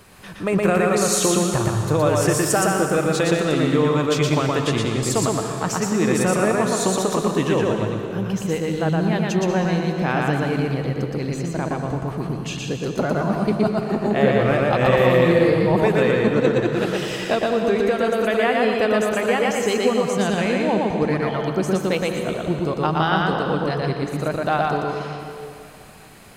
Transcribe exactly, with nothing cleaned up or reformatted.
mentre arriva soltanto al sessanta per cento degli over cinquantacinque. Insomma, a seguire Sanremo sono soprattutto i giovani. Anche se la mia giovane di casa ieri mi ha detto che le sembrava un po' cringe, detto tra noi. Eh, approfondiremo. Appunto, i italo-australiani e italo-australiane seguono Sanremo oppure no? Di questo festival appunto amato, a volte anche bistrattato